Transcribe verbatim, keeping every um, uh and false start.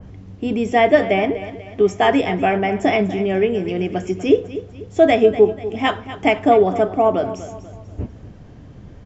He decided then to study environmental engineering in university so that he could help tackle water problems.